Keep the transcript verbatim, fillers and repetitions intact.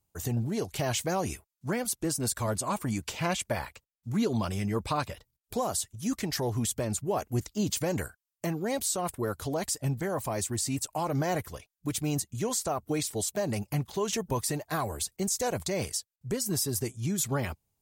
in real cash value. Ramps Business Cards offer you cash back, real money in your pocket. Plus, you control who spends what with each vendor. And Ramps software collects and verifies receipts automatically, which means you'll stop wasteful spending and close your books in hours instead of days. Businesses that use Ramp